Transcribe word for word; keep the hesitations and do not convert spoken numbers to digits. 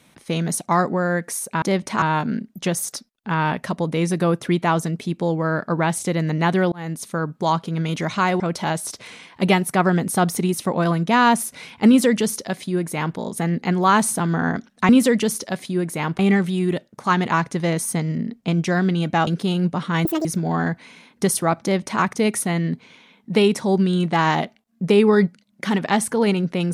famous artworks. Uh, um, just uh, a couple of days ago, three thousand people were arrested in the Netherlands for blocking a major highway protest against government subsidies for oil and gas. And these are just a few examples. And and last summer, and these are just a few examples. I interviewed climate activists in, in Germany about thinking behind these more disruptive tactics. And they told me that they were kind of escalating things